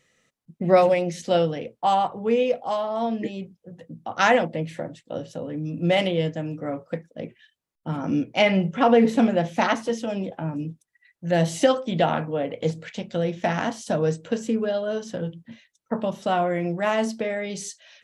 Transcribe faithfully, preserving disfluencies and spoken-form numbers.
growing slowly. Uh, we all need, I don't think shrubs grow slowly. Many of them grow quickly. Um, and probably some of the fastest one, um, the silky dogwood is particularly fast. So is pussy willow, so purple flowering raspberries.